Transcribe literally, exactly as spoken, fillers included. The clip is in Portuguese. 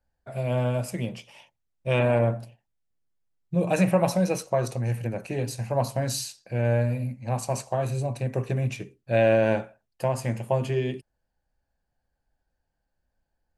É o seguinte, é, no- as informações às quais eu estou me referindo aqui são informações é, em relação às quais eles não têm por que mentir. É, então, assim, estou falando de